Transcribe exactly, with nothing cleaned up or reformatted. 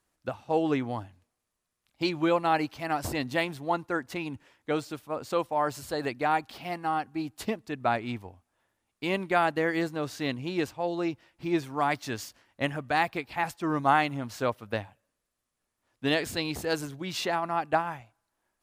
the Holy One. He will not, he cannot sin. James one thirteen goes to, so far as to say that God cannot be tempted by evil. In God there is no sin. He is holy, He is righteous. And Habakkuk has to remind himself of that. The next thing he says is, we shall not die.